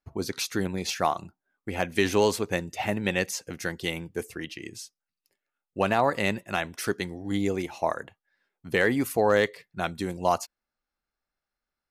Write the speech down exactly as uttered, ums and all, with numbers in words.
was extremely strong. We had visuals within ten minutes of drinking the three Gs. One hour in, and I'm tripping really hard. Very euphoric, and I'm doing lots